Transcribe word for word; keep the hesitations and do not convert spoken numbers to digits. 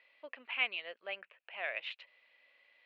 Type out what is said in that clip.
or companion at length perished.